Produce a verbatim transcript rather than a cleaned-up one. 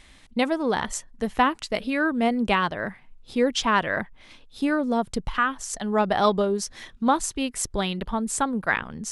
Nevertheless, the fact that here men gather, here chatter, here love to pass and rub elbows, must be explained upon some grounds.